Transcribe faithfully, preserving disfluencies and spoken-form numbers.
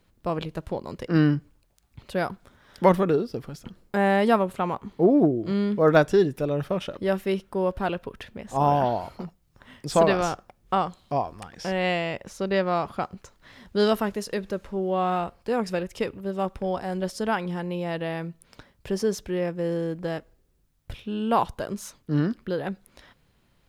bara vill hitta på någonting. Mm. Tror jag. Vart var du så förresten? Uh, jag var på Flamman. Oh, mm. Var det där tidigt eller var det förköp? Jag fick gå Pärleport med Sara. Ah. Så det var, ja. Ah, nice. Uh, så det var skönt. Vi var faktiskt ute på, det var också väldigt kul. Vi var på en restaurang här nere precis bredvid Platens. Mm. Blir det.